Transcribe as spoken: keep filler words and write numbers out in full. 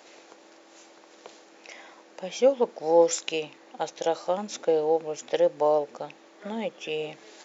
поселок волжский астраханская область рыбалка найти